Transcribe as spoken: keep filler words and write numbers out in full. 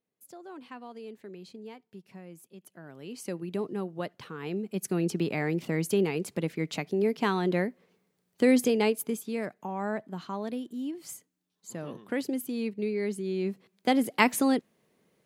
Still don't have all the information yet because it's early, so we don't know what time it's going to be airing Thursday nights, but if you're checking your calendar, Thursday nights this year are the holiday eves, so mm-hmm. Christmas Eve, New Year's Eve. That is excellent.